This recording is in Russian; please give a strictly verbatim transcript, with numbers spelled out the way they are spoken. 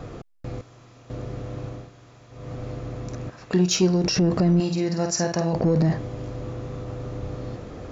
включи лучшую комедию двадцатого года